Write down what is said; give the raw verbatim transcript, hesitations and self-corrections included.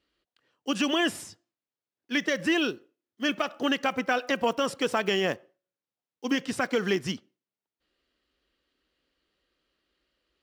Ou du moins, il te dit, mais il pas connaît capital importance que ça gagne. Ou bien qui ça que le veut dire?